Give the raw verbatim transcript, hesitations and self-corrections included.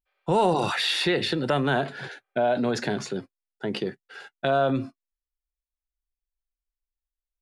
Oh, shit, shouldn't have done that. Uh, noise cancelling. Thank you. Um,